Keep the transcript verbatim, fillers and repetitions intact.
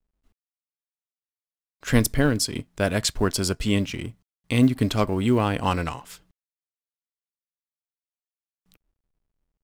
Transparency, that exports as a P N G, and you can toggle U I on and off.